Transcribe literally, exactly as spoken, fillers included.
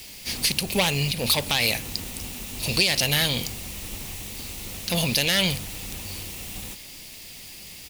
คือทุกวันที่ผมเข้าไปอ่ะผมก็อยากจะนั่งแต่ผมจะนั่ง